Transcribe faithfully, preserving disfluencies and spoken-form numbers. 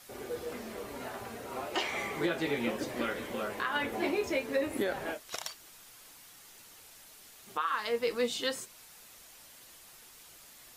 We gotta take it again. It's blurry. It's blurry. Alex, can you take this? Yeah. Five. It was just